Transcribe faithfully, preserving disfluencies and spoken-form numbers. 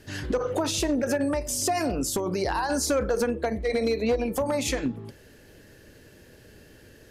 The question doesn't make sense, so the answer doesn't contain any real information.